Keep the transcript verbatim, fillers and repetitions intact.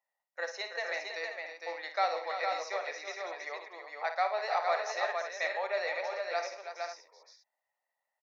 Recientemente, publicado por Ediciones Vitruvio, acaba de aparecer Memoria de Grandes Clásicos.